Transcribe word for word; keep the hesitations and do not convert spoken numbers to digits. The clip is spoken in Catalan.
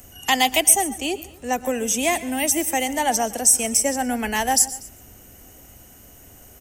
En aquest sentit, l'ecologia no és diferent de les altres ciències anomenades